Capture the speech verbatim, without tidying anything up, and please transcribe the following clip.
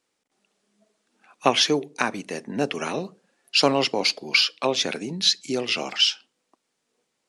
El seu hàbitat natural són els boscos, els jardins i els horts.